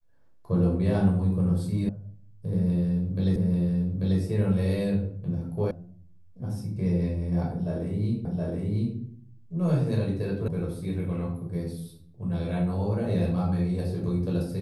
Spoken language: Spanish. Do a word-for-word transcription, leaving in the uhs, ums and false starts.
colombiano muy conocido. Eh, me le, eh, me la hicieron leer en la escuela, así que ah, la leí, la leí. No es de la literatura, pero sí reconozco que es una gran obra y además me vi hace poquito la serie.